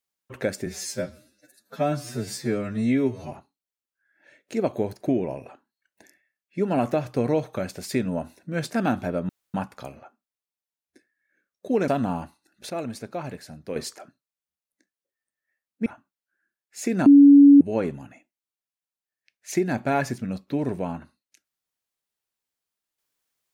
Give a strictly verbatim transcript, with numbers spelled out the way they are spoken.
podcastissa kanssasi on Juha. Kiva, kun olet kuulolla. Jumala tahtoo rohkaista sinua myös tämän päivän matkalla. Kuule sanaa psalmista kahdeksantoista. Minä, sinä olet voimani. Sinä pääsit minut turvaan